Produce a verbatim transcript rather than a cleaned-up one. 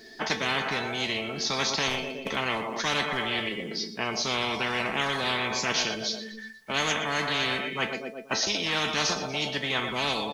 back-to-back in meetings. So let's take, I don't know, product review meetings. And so they're in hour-long sessions. But I would argue, like, a C E O doesn't need to be involved